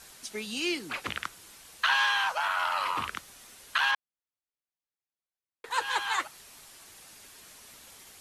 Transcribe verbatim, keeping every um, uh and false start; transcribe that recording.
It's for you.